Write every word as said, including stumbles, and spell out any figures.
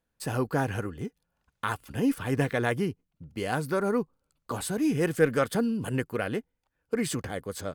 साहुकारहरूले आफ्नै फाइदाका लागि ब्याज दरहरू कसरी हेरफेर गर्छन् भन्ने कुराले रिस उठाएको छ।